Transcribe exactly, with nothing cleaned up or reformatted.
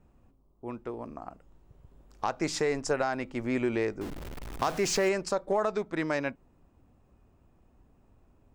ఉంటూ ఉన్నాడు. అతిశయించడానికి వీలు లేదు, అతిశయించకూడదు ప్రియమైన.